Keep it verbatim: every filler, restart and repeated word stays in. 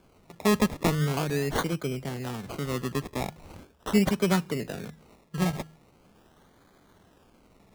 光沢感のあるシルクみたいな素材でできた吸着バッグみたいな。